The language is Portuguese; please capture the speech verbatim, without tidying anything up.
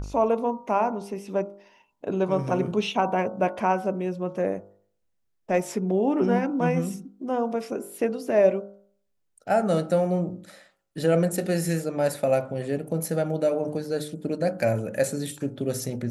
Só levantar, não sei se vai levantar ali, Aham. puxar da, da casa mesmo até, até esse muro, né? Hum, Mas uhum. não, vai ser do zero. Ah, não, então não. Geralmente você precisa mais falar com o engenheiro quando você vai mudar alguma coisa da estrutura da casa. Essas estruturas simples